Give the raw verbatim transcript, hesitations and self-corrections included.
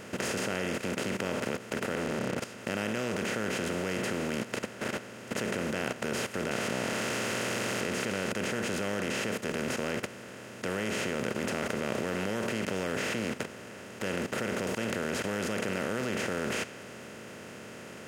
society can keep up with the craziness. And I know the church is way too weak to combat this for that long. It's gonna, the church has already shifted into like the ratio that we talk about, where more people are sheep than critical thinkers, whereas like in the early church,